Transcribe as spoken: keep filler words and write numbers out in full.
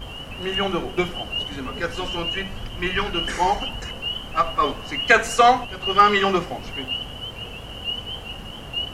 millions d'euros, de francs, excusez-moi, quatre cent soixante-huit millions de francs. Ah, pardon, c'est quatre cent quatre-vingts millions de francs, je fais